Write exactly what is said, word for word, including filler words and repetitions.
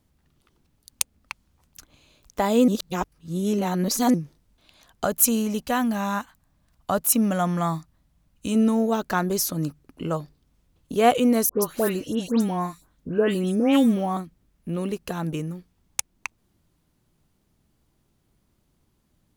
Tahini hilanusan oti likanga oti mlɔmlɔ inu waka be soni lɔ yɛ unesco fɛli idumɔ lɔli mɛmɔ nu likambenu.